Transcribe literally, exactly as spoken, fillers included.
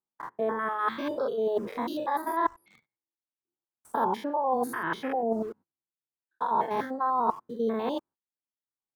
เวลาให้ตัวเองอาทิตย์ละสองชั่วโมงสามชั่วโมงออกไปข้างนอกดีไหม